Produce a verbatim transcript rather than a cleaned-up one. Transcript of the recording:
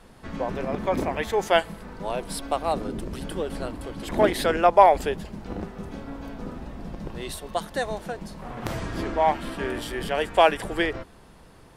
Boire de l'alcool, ça réchauffe, hein. Ouais, mais c'est pas grave, t'oublies tout avec l'alcool. Je crois qu'ils sont là-bas, en fait. Mais ils sont par terre, en fait. Je sais pas, j'arrive pas à les trouver.